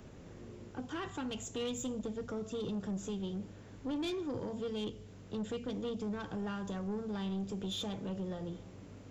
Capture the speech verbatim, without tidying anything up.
Apart from experiencing difficulty in conceiving, women who ovulate infrequently do not allow their womb lining to be shed regularly.